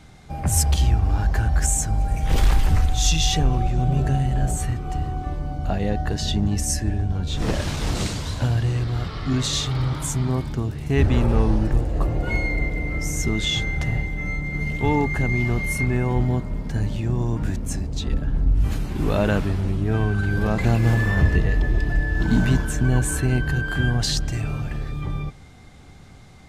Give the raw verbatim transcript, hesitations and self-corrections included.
月を赤く染め死者をよみがえらせてあやかしにするのじゃ。あれは牛の角と蛇の鱗、そして狼の爪を持った妖物じゃ。わらべのようにわがままでいびつな性格をしておる。